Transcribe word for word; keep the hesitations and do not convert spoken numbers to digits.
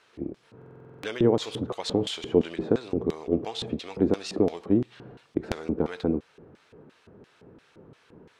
l'amélioration de cette croissance sur deux mille seize, donc euh, on pense effectivement que les investissements ont repris et que ça va nous permettre à nous